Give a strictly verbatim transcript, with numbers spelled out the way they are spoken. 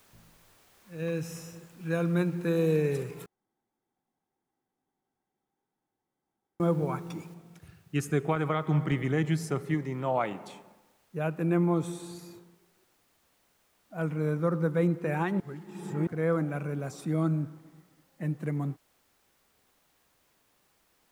Es realmente nuevo aquí. Este cu adevărat un privilegiu să fiu din nou aici. Ya tenemos alrededor de veinte años, creo, en la relación entre Monterrey